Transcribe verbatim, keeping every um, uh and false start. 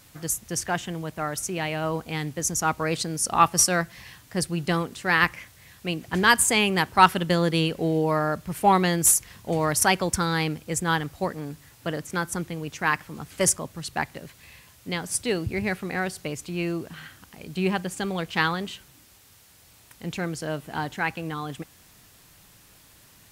dis discussion with our C I O and business operations officer, because we don't track. I mean, I'm not saying that profitability or performance or cycle time is not important, but it's not something we track from a fiscal perspective. Now, Stu, you're here from aerospace. Do you, do you have the similar challenge in terms of uh, tracking knowledge?